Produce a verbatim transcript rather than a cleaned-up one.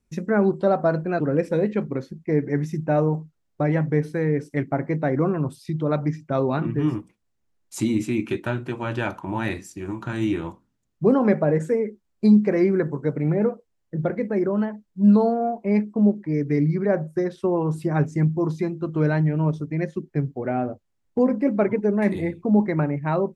Siempre me gusta la parte de naturaleza, de hecho, por eso es que he visitado varias veces el Parque Tayrona, no sé si tú lo has visitado antes. Ujú. Sí, sí, ¿qué tal te fue allá? ¿Cómo es? Yo nunca he ido. Bueno, me parece increíble porque primero, el Parque Tayrona no es como que de libre acceso ci- al cien por ciento todo el año, no, eso tiene sus temporadas. Porque el Parque Tayrona Ok. es, es como que manejado